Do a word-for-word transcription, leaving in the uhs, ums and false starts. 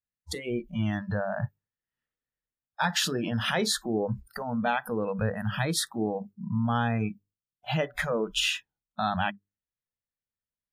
state. And uh, actually in high school, going back a little bit, in high school, my head coach, um, I